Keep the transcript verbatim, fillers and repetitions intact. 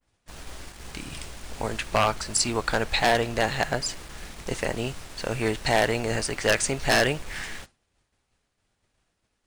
the orange box and see what kind of padding that has, if any. So here's padding. It has the exact same padding.